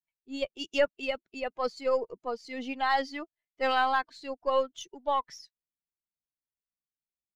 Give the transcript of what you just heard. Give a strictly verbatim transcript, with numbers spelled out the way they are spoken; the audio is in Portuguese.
e, e, ia, ia, ia para, o seu, para o seu ginásio, ter lá, lá com o seu coach o boxe.